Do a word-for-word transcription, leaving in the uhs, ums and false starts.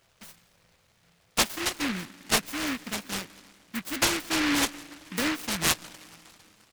ご注意ください。いちばん線の電車が